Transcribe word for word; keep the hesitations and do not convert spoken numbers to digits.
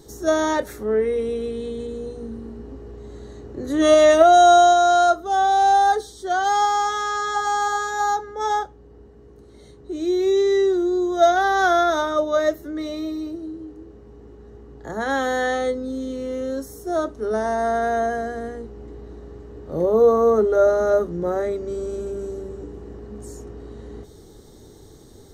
set free. Jehovah Shammah, you are with me, and you supply all of my needs.